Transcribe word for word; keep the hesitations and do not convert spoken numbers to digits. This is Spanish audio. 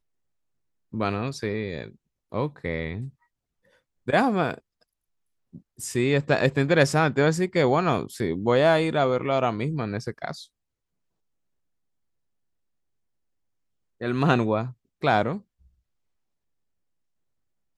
Bueno, sí, eh, ok. Déjame, sí, está, está interesante. Te iba a decir que, bueno, sí, voy a ir a verlo ahora mismo en ese caso. El manhwa, claro.